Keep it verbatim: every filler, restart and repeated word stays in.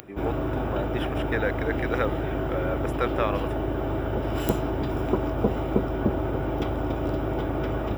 بيمطوا ما عنديش مشكلة، كده كده بستمتع على طول.